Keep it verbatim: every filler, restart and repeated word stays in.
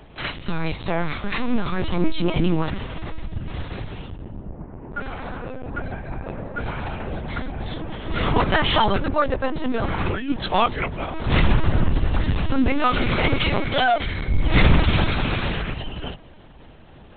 Sorry, sir. We're having a hard time reaching anyone. What the hell is the board defension bill? What are you talking about? Something else is getting killed up.